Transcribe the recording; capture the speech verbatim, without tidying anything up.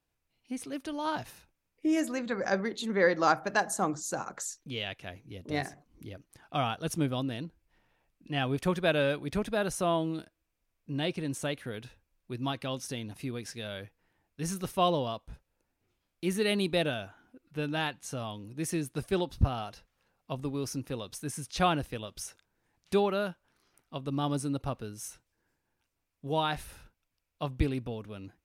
He's lived a life. He has lived a, a rich and varied life, but that song sucks. Yeah, okay. Yeah, it does. Yeah. yeah. All right, let's move on then. Now, we've talked about a we talked about a song, Naked and Sacred, with Mike Goldstein a few weeks ago. This is the follow-up. Is it any better than that song? This is the Phillips part of the Wilson Phillips. This is Chynna Phillips, daughter of the Mamas and the Papas, wife of Billy Baldwin.